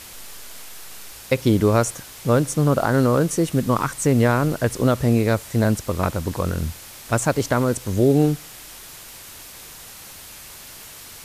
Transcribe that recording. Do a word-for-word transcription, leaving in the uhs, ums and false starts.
Ecki, du hast neunzehnhunderteinundneunzig mit nur achtzehn Jahren als unabhängiger Finanzberater begonnen. Was hat dich damals bewogen,